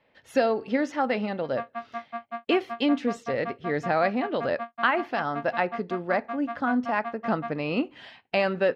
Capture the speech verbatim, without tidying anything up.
So here's how they handled it. If interested, here's how I handled it. I found that I could directly contact the company and that